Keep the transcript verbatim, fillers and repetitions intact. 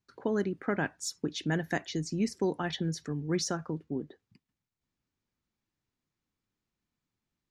quality products which manufactures useful items from recycled wood.